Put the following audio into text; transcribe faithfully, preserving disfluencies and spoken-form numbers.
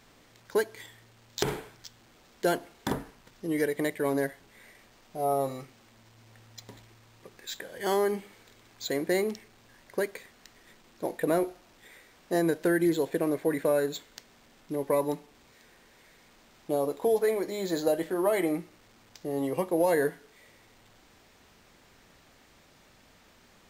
Click. Done. Then you got a connector on there. Um, put this guy on. Same thing. Click. Don't come out. And the thirties will fit on the forty-fives. No problem. Now the cool thing with these is that if you're riding and you hook a wire,